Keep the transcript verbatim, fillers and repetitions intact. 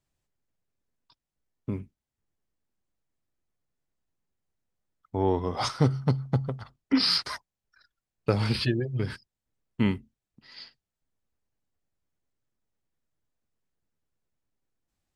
Hı. Oo. Daha bir şey değil mi? Hı.